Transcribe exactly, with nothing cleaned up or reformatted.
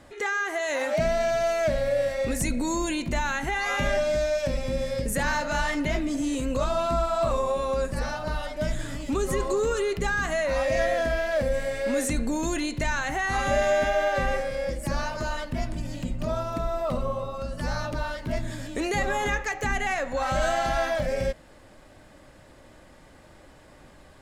tahe muziguri tahe zabande mihingo muziguri tahe muziguri tahe zabande mihingo zabande ndebera katarebwa